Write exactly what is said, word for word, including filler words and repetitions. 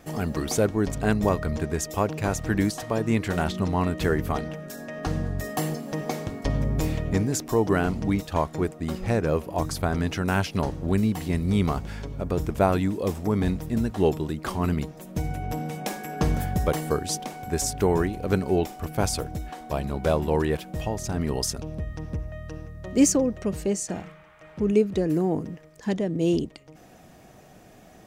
I'm Bruce Edwards, and welcome to this podcast produced by the International Monetary Fund. In this program, we talk with the head of Oxfam International, Winnie Byanyima, about the value of women in the global economy. But first, this story of an old professor by Nobel laureate Paul Samuelson. This old professor, who lived alone, had a maid.